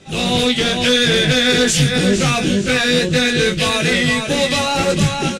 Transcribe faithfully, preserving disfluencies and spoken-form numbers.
دعای عشق رب دلبری بود